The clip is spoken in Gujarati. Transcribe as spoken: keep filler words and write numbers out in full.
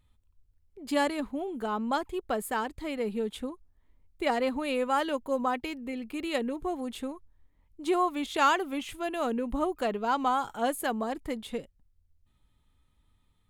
જ્યારે હું ગામમાંથી પસાર થઈ રહ્યો છું, ત્યારે હું એવા લોકો માટે દિલગીરી અનુભવું છું, જેઓ વિશાળ વિશ્વનો અનુભવ કરવામાં અસમર્થ છે.